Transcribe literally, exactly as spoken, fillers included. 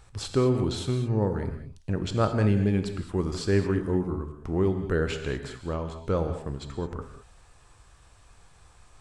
The stove was soon roaring, and it was not many minutes before the savory odor of broiled bear steaks roused Bell from his torpor.